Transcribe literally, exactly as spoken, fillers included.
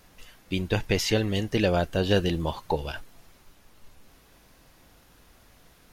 Pintó especialmente la batalla del Moscova.